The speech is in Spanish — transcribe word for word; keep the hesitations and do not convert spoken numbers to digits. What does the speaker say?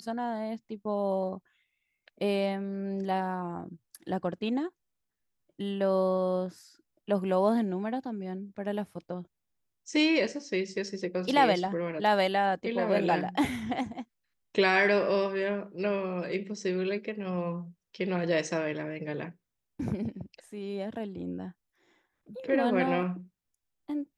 persona es tipo em, la, la cortina, los, los globos de número también para la foto. Sí, eso sí, sí, sí se Y la consigue súper vela, barato. la vela Y tipo la bengala. vela. Claro, obvio, no, imposible que no, que no haya esa vela, véngala. Sí, es re linda. Y Pero bueno, bueno, en-